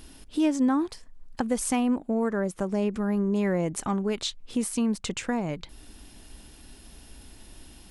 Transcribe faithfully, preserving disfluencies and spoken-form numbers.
He is not of the same order as the laboring Nereids on which he seems to tread.